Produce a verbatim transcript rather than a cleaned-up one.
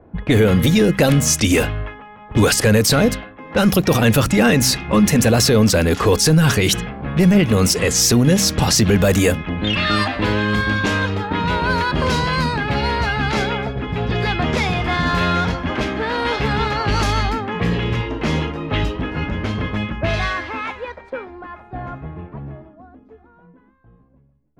gehören wir ganz dir. Du hast keine Zeit? Dann drück doch einfach die eins und hinterlasse uns eine kurze Nachricht. Wir melden uns as soon as possible bei dir.